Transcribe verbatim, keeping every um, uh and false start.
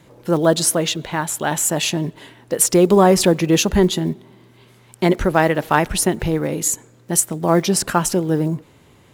for the legislation passed last session that stabilized our judicial pension, and it provided a five percent pay raise. That's the largest cost of living